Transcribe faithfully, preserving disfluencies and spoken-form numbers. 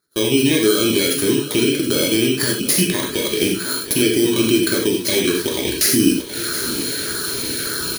While he never undressed him, put him to bed, and had the teapot brought in to make him a good cup of elderflower tea.